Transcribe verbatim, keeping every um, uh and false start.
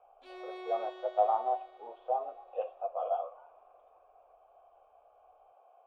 expresiones catalanas usan esta palabra.